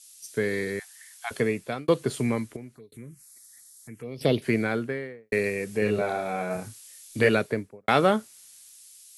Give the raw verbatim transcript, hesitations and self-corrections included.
este, acreditando, te suman puntos, ¿no? Entonces al final de, de, de la, de la temporada,